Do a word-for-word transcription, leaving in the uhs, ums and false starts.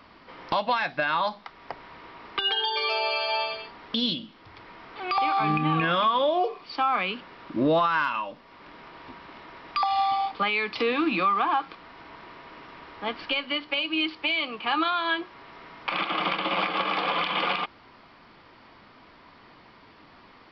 I'll buy a vowel. E. There are no. No? Sorry. Wow. Player two, you're up. Let's give this baby a spin. Come on.